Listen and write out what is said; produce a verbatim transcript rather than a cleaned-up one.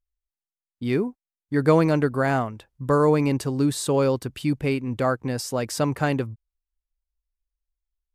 You? You're going underground, burrowing into loose soil to pupate in darkness like some kind of